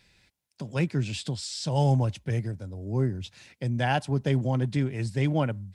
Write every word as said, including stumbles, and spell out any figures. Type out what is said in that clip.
the Lakers are still so much bigger than the Warriors. And that's what they want to do, is they want to